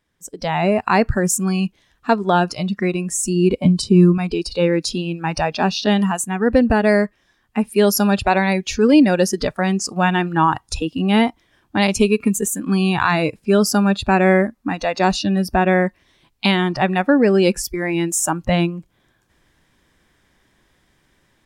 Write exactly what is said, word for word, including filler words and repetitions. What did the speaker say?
a day. I personally have loved integrating seed into my day-to-day routine. My digestion has never been better. I feel so much better, and I truly notice a difference when I'm not taking it. When I take it consistently, I feel so much better. My digestion is better, and I've never really experienced something